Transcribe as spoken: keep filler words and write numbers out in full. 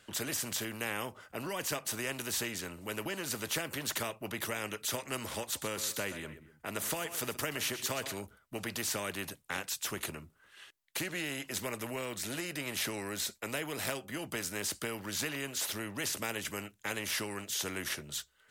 to listen to now and right up to the end of the season, when the winners of the Champions Cup will be crowned at Tottenham Hotspur Stadium and the fight for the Premiership title will be decided at Twickenham. Q B E is one of the world's leading insurers, and they will help your business build resilience through risk management and insurance solutions.